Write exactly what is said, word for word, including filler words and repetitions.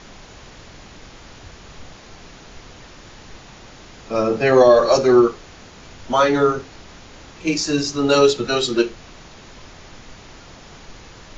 Uh, there are other minor cases than those, but those are the